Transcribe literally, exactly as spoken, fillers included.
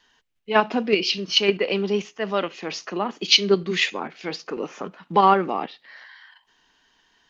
Ya, tabii, şimdi şeyde Emirates'te var o first class. İçinde duş var first class'ın. Bar var.